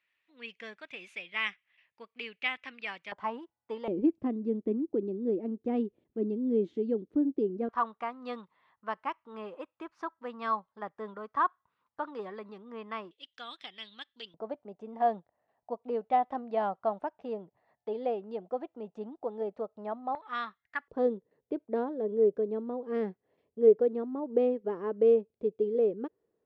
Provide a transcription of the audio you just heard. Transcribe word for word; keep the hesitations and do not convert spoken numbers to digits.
Nguy cơ có thể xảy ra. Cuộc điều tra thăm dò cho thấy tỷ lệ huyết thanh dương tính của những người ăn chay và những người sử dụng phương tiện giao thông cá nhân và các nghề ít tiếp xúc với nhau là tương đối thấp, có nghĩa là những người này ít có khả năng mắc bệnh covid mười chín hơn. Cuộc điều tra thăm dò còn phát hiện tỷ lệ nhiễm covid mười chín của người thuộc nhóm máu A thấp hơn, tiếp đó là người có nhóm máu A. Người có nhóm máu B và a bê thì tỷ lệ mắc